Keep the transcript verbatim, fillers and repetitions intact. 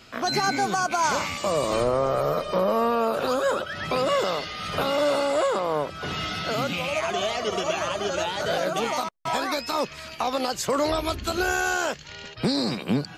बचा दो बाबा। अब ना छोड़ूंगा मत।